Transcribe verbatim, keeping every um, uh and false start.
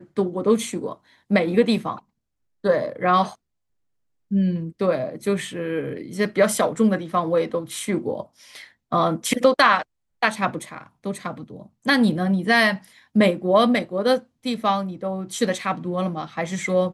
都我都去过每一个地方。对，然后嗯，对，就是一些比较小众的地方我也都去过。嗯、其实都大大差不差，都差不多。那你呢？你在美国，美国的地方你都去的差不多了吗？还是说